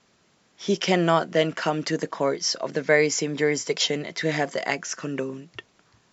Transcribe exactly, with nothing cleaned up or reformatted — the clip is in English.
he cannot then come to the courts of the very same jurisdiction to have the acts condoned